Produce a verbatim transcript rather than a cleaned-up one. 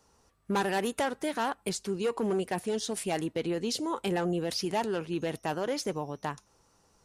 Margarita Ortega estudió Comunicación Social y Periodismo en la Universidad Los Libertadores de Bogotá.